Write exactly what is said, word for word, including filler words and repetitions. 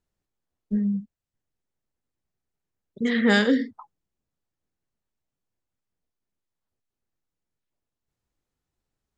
Hum. Aham.